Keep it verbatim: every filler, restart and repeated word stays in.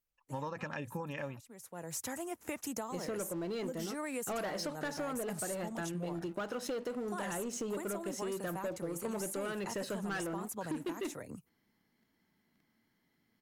الموضوع ده كان ايقوني قوي. Eso es lo conveniente, ¿no? Ahora, esos casos donde las parejas están veinticuatro siete juntas, ahí sí yo creo que sí, tampoco, como que todo en exceso es malo, ¿no?